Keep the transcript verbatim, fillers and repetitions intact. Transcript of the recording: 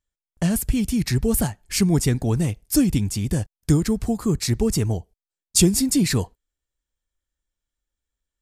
S P T 直播赛是目前国内最顶级的德州扑克直播节目，全新技术